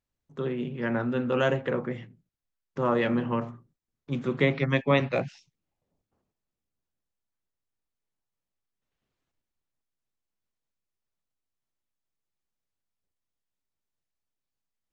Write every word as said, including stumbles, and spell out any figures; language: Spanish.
estoy ganando en dólares, creo que es todavía mejor. ¿Y tú qué, qué me cuentas?